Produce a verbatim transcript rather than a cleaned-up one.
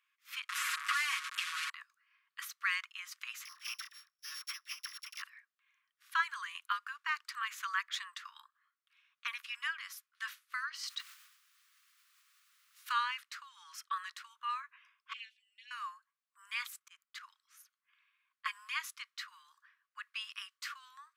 fit spread in window. A spread is facing pages, those two pages together. Finally, I'll go back to my selection tool. And if you notice, the first five tools on the toolbar have no nested tools. A nested tool would be a tool